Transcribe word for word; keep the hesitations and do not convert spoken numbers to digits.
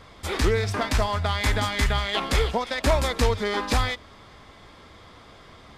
Respect all die, die, die. Won't take over to the China.